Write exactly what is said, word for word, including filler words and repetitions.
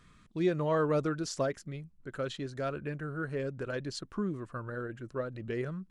Leonora rather dislikes me because she has got it into her head that I disapprove of her marriage with Rodney Bayham.